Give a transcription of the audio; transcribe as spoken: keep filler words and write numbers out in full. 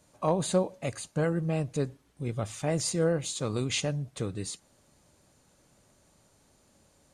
also experimented with a fancier solution to this.